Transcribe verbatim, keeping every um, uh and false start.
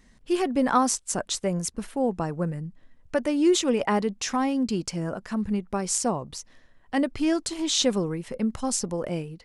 He had been asked such things before by women, but they usually added trying detail accompanied by sobs, and appealed to his chivalry for impossible aid.